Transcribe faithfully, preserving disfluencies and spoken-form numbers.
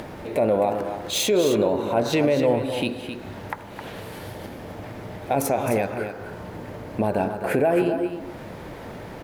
たのは週の初めの日。朝早く、まだ暗い